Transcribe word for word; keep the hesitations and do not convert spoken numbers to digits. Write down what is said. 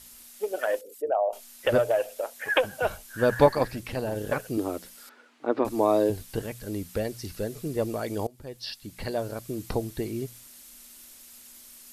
Kellerreiten, genau. Kellergeister. Wer, wer Bock auf die Kellerratten hat, einfach mal direkt an die Band sich wenden. Die haben eine eigene Homepage, die kellerratten punkt de.